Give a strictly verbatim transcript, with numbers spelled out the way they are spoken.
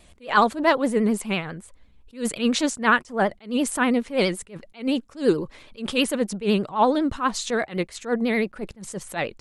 The alphabet was in his hands. He was anxious not to let any sign of his give any clue in case of its being all imposture and extraordinary quickness of sight.